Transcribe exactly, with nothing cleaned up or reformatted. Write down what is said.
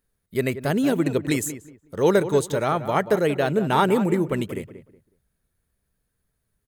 என்னை தனியா விடுங்க பிளீஸ். ரோலர் கோஸ்டரா வாட்டர் ரைடான்னு நானே முடிவு பண்ணிக்கிறேன்.